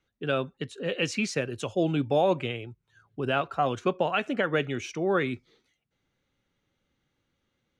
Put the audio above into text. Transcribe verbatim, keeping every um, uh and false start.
you know, it's, as he said, it's a whole new ball game without college football. I think I read in your story,